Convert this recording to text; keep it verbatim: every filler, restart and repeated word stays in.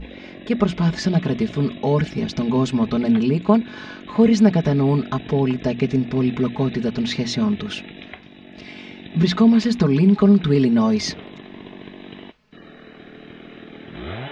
και προσπάθησαν να κρατηθούν όρθια στον κόσμο των ενηλίκων χωρίς να κατανοούν απόλυτα και την πολυπλοκότητα των σχέσεών τους. Βρισκόμαστε στο Λίνκολν του Illinois.